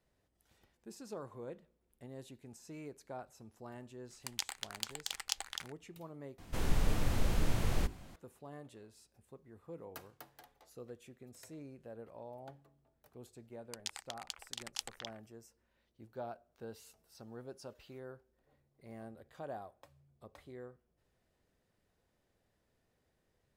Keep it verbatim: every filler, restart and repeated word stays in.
This is our hood, and as you can see, it's got some flanges, hinged flanges. And what you want to make the flanges and flip your hood over so that you can see that it all goes together and stops against the flanges. You've got this some rivets up here and a cutout up here.